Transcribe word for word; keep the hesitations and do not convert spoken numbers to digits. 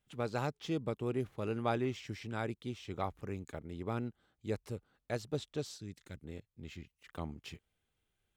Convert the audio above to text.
وَضاحَت چھِ بطورِ پھٔہلن والہِ ششہٕ نارِ کہِ شگاف رنگہِ کرنہٕ یِوان، یَتھ ایسبسٹس سۭتۍ کرنہٕ نِش کم چھِ ۔